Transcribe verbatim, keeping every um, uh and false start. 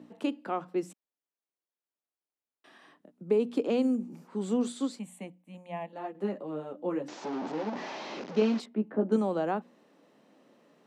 erkek kahvesi. Belki en huzursuz hissettiğim yerlerde orası oldu. Genç bir kadın olarak